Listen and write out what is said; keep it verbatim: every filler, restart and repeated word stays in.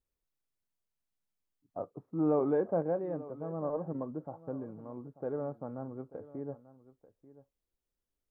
اصل لو لقيتها غالية انت فاهم، انا اروح المالديف احسن لي. المالديف تقريبا اسمع انها من غير تأشيرة.